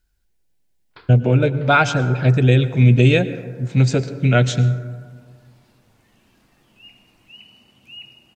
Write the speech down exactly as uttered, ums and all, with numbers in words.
انا بقول لك بعشق الحاجات اللي هي الكوميديه وفي نفس الوقت تكون اكشن.